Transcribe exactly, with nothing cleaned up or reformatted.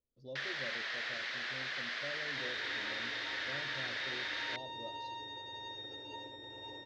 His local weather forecast contains some stellar wind, downcasters, off rust.